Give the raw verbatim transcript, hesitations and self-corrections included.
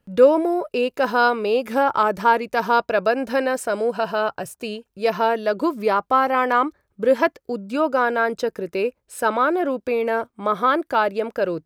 डोमो एकः मेघ आधारितः प्रबन्धन समूहः अस्ति यः लघुव्यापाराणां, बृहत् उद्योगानां च कृते समानरूपेण महान् कार्यं करोति।